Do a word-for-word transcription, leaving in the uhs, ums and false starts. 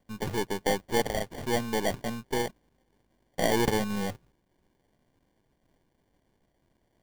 Entonces, de cualquier reacción de la gente ahí reunida.